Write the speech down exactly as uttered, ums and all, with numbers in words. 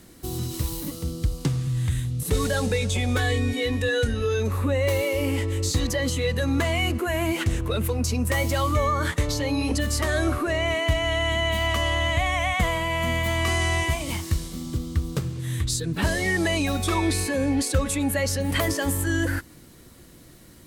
阻挡悲剧蔓延的轮回，是沾血的玫瑰，管风琴在角落呻吟着忏悔。审判日没有钟声，兽群在神坛上嘶吼。